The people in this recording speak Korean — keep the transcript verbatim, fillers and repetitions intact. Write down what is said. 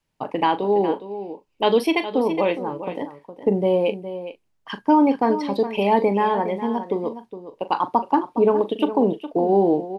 같아. 나도, 나도, 나도 시댁도 멀진 않거든? 근데, 근데 가까우니까 자주 뵈야 되나라는 생각도, 약간 압박감? 이런 것도 조금 있고,